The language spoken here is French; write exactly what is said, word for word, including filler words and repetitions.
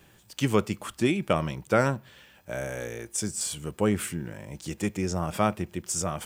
qui va t'écouter, puis en même temps, euh, tu ne veux pas influ- inquiéter tes enfants, tes, tes petits-enfants